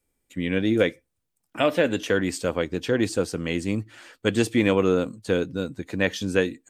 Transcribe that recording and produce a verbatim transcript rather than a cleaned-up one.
community. Like outside the charity stuff, like the charity stuff's amazing, but just being able to, to the, the connections that